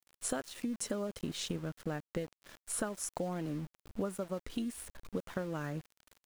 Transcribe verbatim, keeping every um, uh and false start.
Such futility, she reflected, self-scorning, was of a piece with her life.